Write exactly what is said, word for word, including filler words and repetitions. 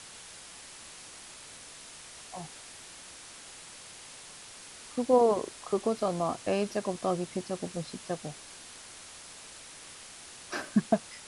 어, 그거, 그거잖아. 에이제곱 더하기 비제곱은 씨제곱.